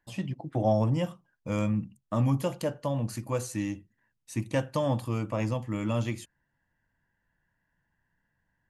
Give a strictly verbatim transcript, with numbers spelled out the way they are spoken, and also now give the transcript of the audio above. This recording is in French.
Ensuite, du coup, pour en revenir, euh, un moteur quatre temps, donc c'est quoi? C'est c'est quatre temps entre, par exemple, l'injection